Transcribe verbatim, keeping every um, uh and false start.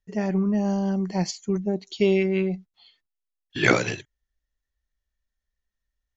درونم دستور داد که یادت